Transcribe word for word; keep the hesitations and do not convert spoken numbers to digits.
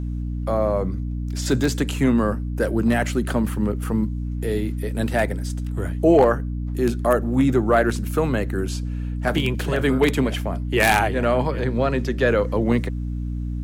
um, sadistic humor that would naturally come from a, from a, an antagonist? Right. Or is are we, the writers and filmmakers, having, having way too much fun? Yeah. You yeah, know, yeah. and wanting to get a, a wink